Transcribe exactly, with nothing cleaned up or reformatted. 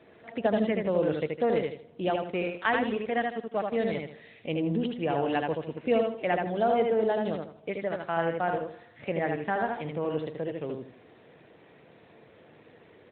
prácticamente en todos los sectores, y aunque hay ligeras fluctuaciones en industria o en la construcción, el acumulado de todo el año es de bajada de paro generalizada en todos los sectores productivos.